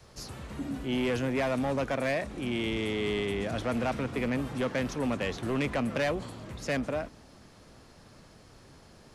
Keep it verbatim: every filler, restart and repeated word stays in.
i és una diada molt de carrer i es vendrà pràcticament, jo penso, el mateix. L'únic que en preu sempre